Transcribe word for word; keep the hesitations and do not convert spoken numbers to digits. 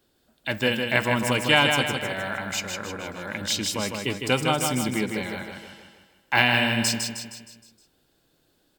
And then, and then everyone's, everyone's like, yeah, it's like a bear, I'm sure, or whatever. And she's like, it does not seem to be a bear. And